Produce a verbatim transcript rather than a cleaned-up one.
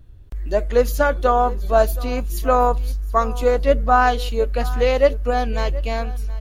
The cliffs are topped by steep slopes, punctuated by sheer castellated granite camps.